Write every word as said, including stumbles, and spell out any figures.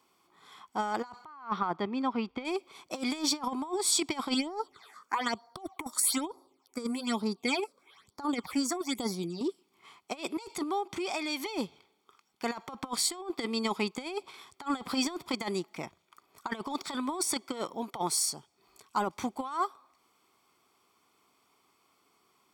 Euh, la part de minorités est légèrement supérieure à la proportion des minorités dans les prisons aux États-Unis et nettement plus élevée que la proportion de minorités dans les prisons britanniques. Alors, contrairement à ce qu'on pense. Alors, pourquoi ?